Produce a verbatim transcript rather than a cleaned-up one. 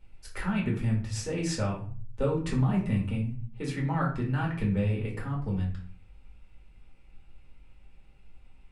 It's kind of him to say so, though to my thinking, his remark did not convey a compliment.